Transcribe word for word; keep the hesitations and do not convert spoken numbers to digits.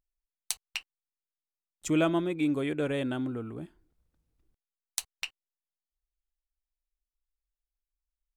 Chula ma Migingo yudore e nam Lolwe.